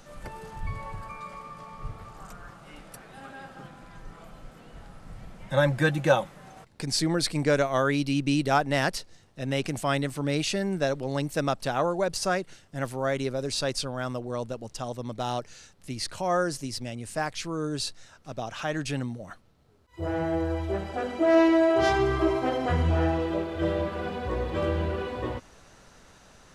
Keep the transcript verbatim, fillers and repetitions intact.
And I'm good to go. Consumers can go to R E D B dot net and they can find information that will link them up to our website and a variety of other sites around the world that will tell them about these cars, these manufacturers, about hydrogen and more.